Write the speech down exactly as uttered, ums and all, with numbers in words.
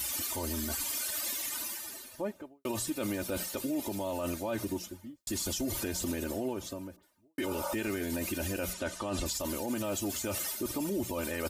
kohimme. Vaikka voi olla sitä mieltä, että ulkomaalainen vaikutus vississä suhteessa meidän oloissamme voi olla terveellinenkin ja herättää kansassamme ominaisuuksia, jotka muutoin eivät